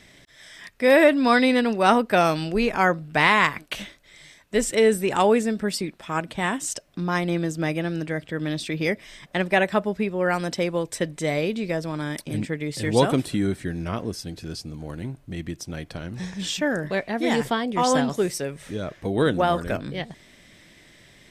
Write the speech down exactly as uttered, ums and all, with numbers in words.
Good morning and welcome. We are back. This is the Always in Pursuit podcast. My name is Megan. I'm the director of ministry here, and I've got a couple people around the table today. Do you guys want to introduce and, and yourself? Welcome to you if you're not listening to this in the morning. Maybe it's nighttime. Sure. Wherever yeah. you find yourself. All inclusive. Yeah, but we're in the welcome. morning. Yeah.